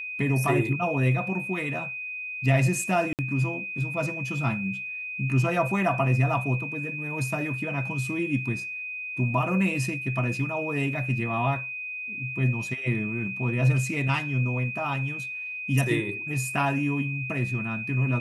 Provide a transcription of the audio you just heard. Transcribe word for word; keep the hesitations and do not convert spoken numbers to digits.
pero parecía Sí, una bodega por fuera. Ya ese estadio, incluso eso fue hace muchos años, incluso allá afuera aparecía la foto pues del nuevo estadio que iban a construir y pues tumbaron ese que parecía una bodega que llevaba, eh, pues no sé, eh, podría ser cien años, noventa años y ya tiene sí. un estadio impresionante, uno de los